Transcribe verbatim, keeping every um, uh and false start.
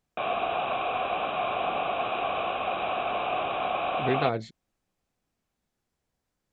Verdade.